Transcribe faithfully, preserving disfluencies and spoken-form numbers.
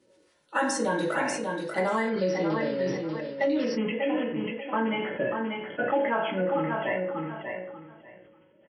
I'm Sunanda Craig, and I'm listening to and you're listening to I'm an expert. I'm an expert. A podcast from the podcast.